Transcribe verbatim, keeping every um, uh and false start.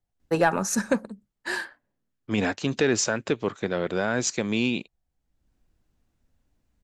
digamos. Mira, qué interesante, porque la verdad es que a mí